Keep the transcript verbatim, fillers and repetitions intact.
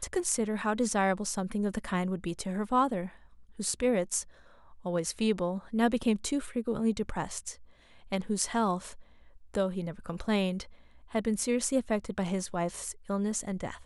to consider how desirable something of the kind would be to her father, whose spirits, always feeble, now became too frequently depressed, and whose health, though he never complained, had been seriously affected by his wife's illness and death.